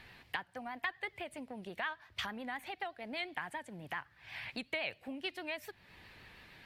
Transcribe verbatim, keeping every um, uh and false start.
낮 동안 따뜻해진 공기가 밤이나 새벽에는 낮아집니다. 이때 공기 중에 수